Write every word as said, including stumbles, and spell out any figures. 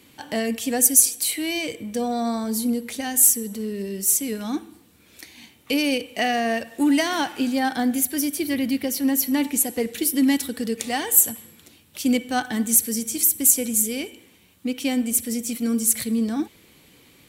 euh, qui va se situer dans une classe de C E un, et euh, où là, il y a un dispositif de l'éducation nationale qui s'appelle « Plus de maîtres que de classes », qui n'est pas un dispositif spécialisé, mais qui est un dispositif non discriminant.